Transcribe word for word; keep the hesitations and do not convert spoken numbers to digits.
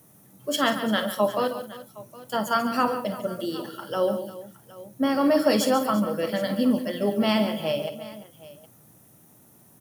ผู้ชายคนนั้นเขาก็จะสร้างภาพว่าเป็นคนดีอะค่ะแล้วแม่ก็ไม่เคยเชื่อฟังหนูเลยทั้งนั้นที่หนูเป็นลูกแม่แท้ๆ